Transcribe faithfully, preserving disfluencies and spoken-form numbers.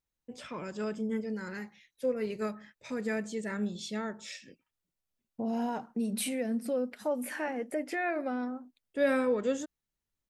炒了之后，今天就拿来做了一个泡椒鸡杂米线儿吃。哇，你居然做泡菜在这儿吗？对啊，我就是